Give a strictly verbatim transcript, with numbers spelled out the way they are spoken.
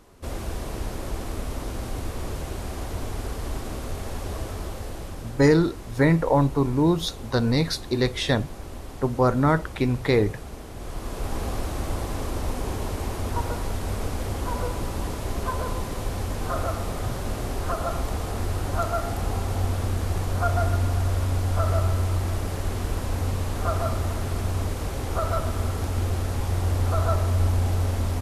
Bell went on to lose the next election to Bernard Kincaid.